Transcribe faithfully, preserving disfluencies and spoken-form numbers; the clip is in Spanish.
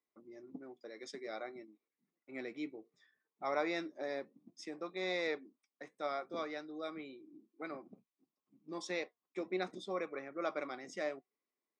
también me gustaría que se quedaran en, en el equipo. Ahora bien, eh, siento que está todavía en duda mi, bueno, no sé, ¿qué opinas tú sobre, por ejemplo, la permanencia de